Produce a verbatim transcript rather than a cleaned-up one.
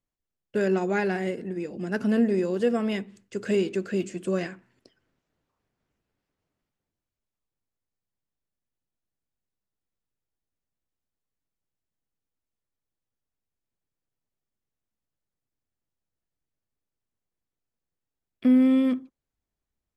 对，老外来旅游嘛，那可能旅游这方面就可以就可以去做呀。嗯，